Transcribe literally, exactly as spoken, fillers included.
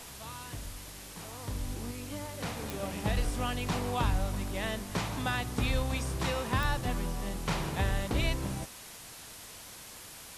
Your head is running wild again, my dear, we still have everything, and it's